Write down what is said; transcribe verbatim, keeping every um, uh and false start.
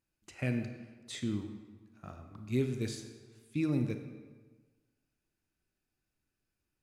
tend to um, give this feeling that